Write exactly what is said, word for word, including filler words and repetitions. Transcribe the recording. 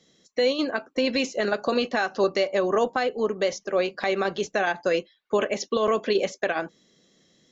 Stein aktivis en la Komitato de Eŭropaj Urbestroj kaj Magistratoj por esploro pri Esperanto.